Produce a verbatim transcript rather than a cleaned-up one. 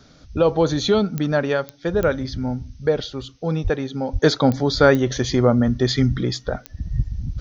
La oposición binaria federalismo versus unitarismo es confusa y excesivamente simplista.